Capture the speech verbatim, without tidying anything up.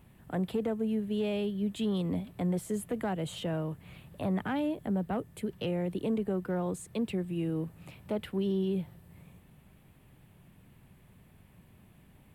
on K W V A Eugene, and this is The Goddess Show, and I am about to air the Indigo Girls interview that we